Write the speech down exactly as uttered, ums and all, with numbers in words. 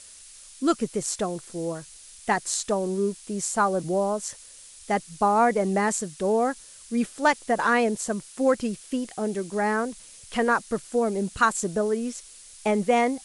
Look at this stone floor, that stone roof, these solid walls. That barred and massive door reflect that I am some forty feet underground, cannot perform impossibilities, and then